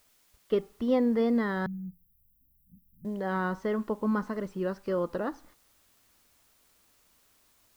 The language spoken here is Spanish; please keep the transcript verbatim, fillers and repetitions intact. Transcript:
que tienden a, a ser un poco más agresivas que otras.